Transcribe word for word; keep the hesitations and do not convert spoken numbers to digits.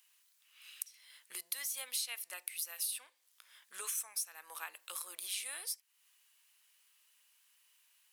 Le deuxième chef d'accusation, l'offense à la morale religieuse,